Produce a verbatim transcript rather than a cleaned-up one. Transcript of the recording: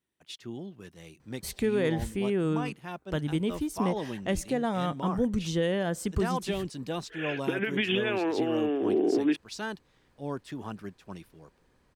Est-ce qu'elle fait euh, pas des bénéfices, mais est-ce qu'elle a un, un bon budget assez positif? Le budget, on, on, on